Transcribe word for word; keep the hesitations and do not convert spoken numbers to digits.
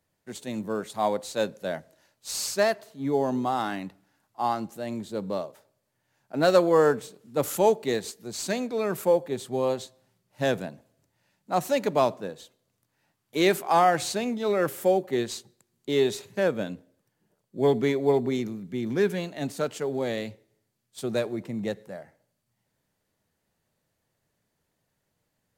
Interesting verse, how it's said there. Set your mind on things above. In other words, the focus, the singular focus was heaven. Now think about this. If our singular focus is heaven, we'll be, we'll be, be living in such a way so that we can get there.